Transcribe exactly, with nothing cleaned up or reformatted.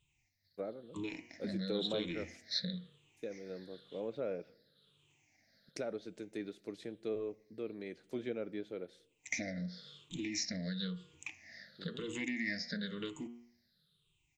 Raro, ¿no? Así Me todo gustó, Minecraft. sí. Sí, a mí tampoco. Vamos a ver. Claro, setenta y dos por ciento dormir, funcionar diez horas. Claro, listo, voy yo. ¿Qué Ujú. preferirías, tener una